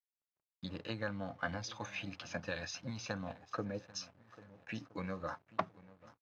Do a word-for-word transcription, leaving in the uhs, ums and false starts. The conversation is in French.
Il est également un astrophile qui s'intéresse initialement aux comètes, puis aux novas.